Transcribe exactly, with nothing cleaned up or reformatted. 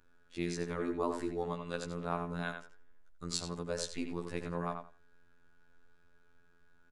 She is a very wealthy woman, there's no doubt on that, and some of the best people have taken her up.